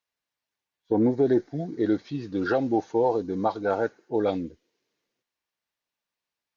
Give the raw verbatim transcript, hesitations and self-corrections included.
Son nouvel époux est le fils de Jean Beaufort et de Margaret Holland.